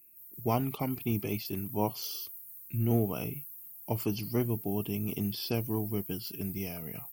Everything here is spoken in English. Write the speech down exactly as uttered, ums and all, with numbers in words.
One company based in Voss, Norway offers riverboarding in several rivers in the area.